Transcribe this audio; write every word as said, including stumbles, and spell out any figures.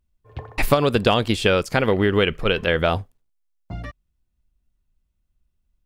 Have fun with the donkey show. It's kind of a weird way to put it there, Val.